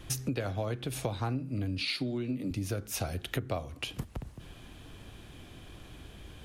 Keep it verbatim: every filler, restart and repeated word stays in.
der heute vorhandenen Schulen in dieser Zeit gebaut.